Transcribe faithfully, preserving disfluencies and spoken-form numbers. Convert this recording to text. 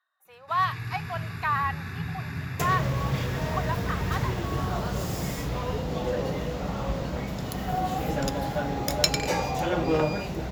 สิว่าไอ้บริการที่คุณคิดว่าคนรักษามาตรฐาน